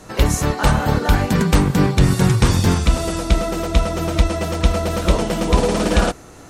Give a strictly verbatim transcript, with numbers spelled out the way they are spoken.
ist allein.